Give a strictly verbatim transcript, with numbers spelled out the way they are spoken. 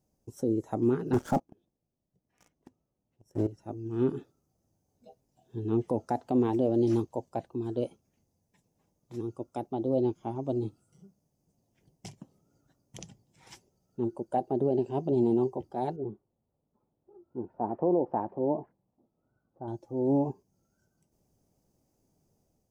สื่อธรรมะนะครับสื่อธรรมะน้องกกัดก็มาด้วยวันนี้น้องกกัดก็มาด้วยน้องกกัดมาด้วยนะครับวันนี้น้องกกัดมาด้วยนะครับวันนี้น้องกกัดสาธุลูกสาธุสาธุ